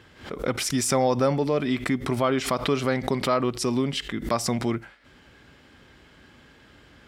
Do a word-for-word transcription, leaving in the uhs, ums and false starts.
a perseguição ao Dumbledore e que por vários fatores vai encontrar outros alunos que passam por